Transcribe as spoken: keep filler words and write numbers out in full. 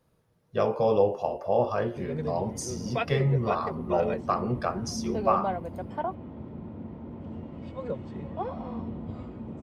有個老婆婆喺元朗紫荊南路等緊小巴